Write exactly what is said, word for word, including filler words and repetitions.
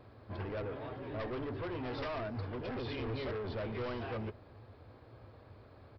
together. Uh, when you're putting this on, what you're seeing here is I'm going from the